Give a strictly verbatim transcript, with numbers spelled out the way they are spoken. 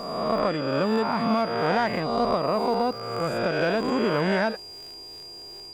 للون الأحمر، ولكن قطر رفضت واستبدلته بلونها